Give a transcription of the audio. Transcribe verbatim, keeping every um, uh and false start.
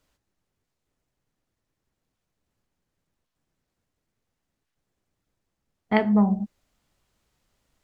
É bom.